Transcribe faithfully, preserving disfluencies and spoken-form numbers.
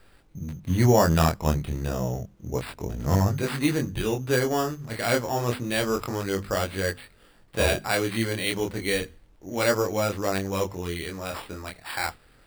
you are not going to know what's going on. Does it even build day one? Like, I've almost never come onto a project that I was even able to get whatever it was running locally in less than like half.